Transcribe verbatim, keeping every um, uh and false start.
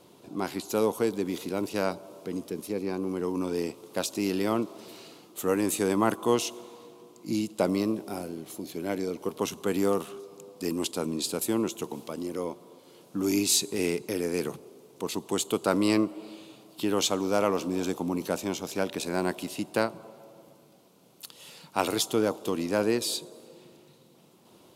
Magistrado juez de Vigilancia Penitenciaria número uno de Castilla y León, Florencio de Marcos, y también al funcionario del Cuerpo Superior de nuestra Administración, nuestro compañero Luis eh, Heredero. Por supuesto, también quiero saludar a los medios de comunicación social que se dan aquí cita, al resto de autoridades